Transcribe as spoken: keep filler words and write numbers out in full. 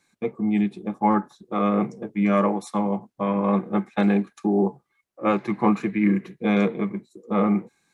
a community effort. Uh, we are also uh, planning to uh, to contribute uh, with um,